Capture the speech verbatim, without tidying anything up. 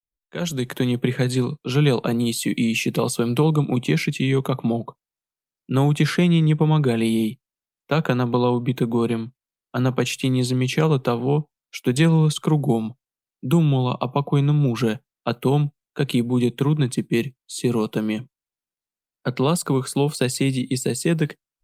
Каждый, кто не приходил, жалел Анисию и считал своим долгом утешить ее как мог. Но утешения не помогали ей. Так она была убита горем. Она почти не замечала того, что делалось кругом. Думала о покойном муже, о том, как ей будет трудно теперь с сиротами. От ласковых слов соседей и соседок